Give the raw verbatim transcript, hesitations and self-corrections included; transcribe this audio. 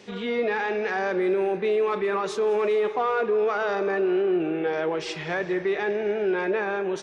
أن آمنوا بي وبرسولي قالوا آمنا واشهد بأننا مسلمون.